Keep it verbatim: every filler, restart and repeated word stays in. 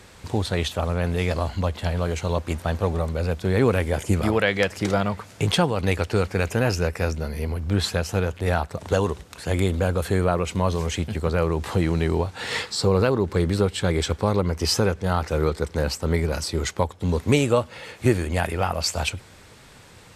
Pósa István a vendégem, a Batthyány Lajos Alapítvány programvezetője. Jó reggelt kívánok! Jó reggelt kívánok! Én csavarnék a történeten, ezzel kezdeném, hogy Brüsszel szeretné át, az Euró... szegény belga főváros, ma azonosítjuk az Európai Unióval. Szóval az Európai Bizottság és a Parlament is szeretné áterőltetni ezt a migrációs paktumot, még a jövő nyári választások